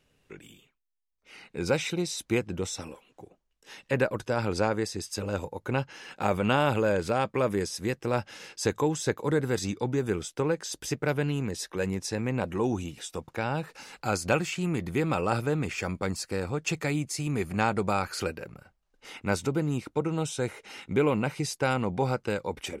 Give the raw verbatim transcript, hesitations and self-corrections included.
Zašli zpět do salonku. Eda odtáhl závěsy z celého okna a v náhlé záplavě světla se kousek ode dveří objevil stolek s připravenými sklenicemi na dlouhých stopkách a s dalšími dvěma lahvemi šampaňského čekajícími v nádobách sledem. Na zdobených podnosech bylo nachystáno bohaté občerstvení.